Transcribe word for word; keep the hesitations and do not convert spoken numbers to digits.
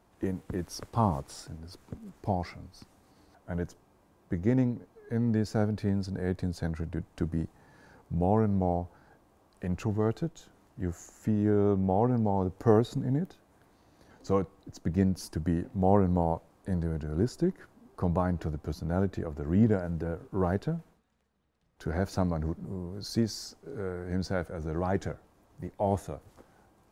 in its parts, in its portions. And it's beginning in the seventeenth and eighteenth century to, to be more and more introverted. You feel more and more the person in it. So it, it begins to be more and more individualistic, combined to the personality of the reader and the writer. To have someone who, who sees uh, himself as a writer, the author